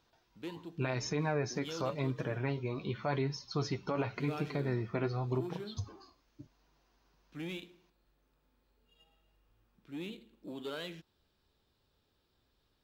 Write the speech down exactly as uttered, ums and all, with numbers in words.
La escena de sexo entre Reigen y Faris suscitó las críticas de diversos grupos.